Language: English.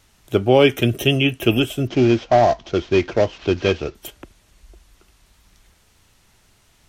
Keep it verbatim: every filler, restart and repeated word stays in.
The boy continued to listen to his heart as they crossed the desert.